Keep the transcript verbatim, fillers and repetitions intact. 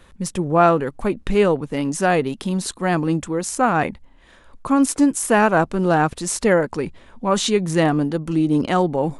Mister Wilder, quite pale with anxiety, came scrambling to her side. Constance sat up and laughed hysterically while she examined a bleeding elbow.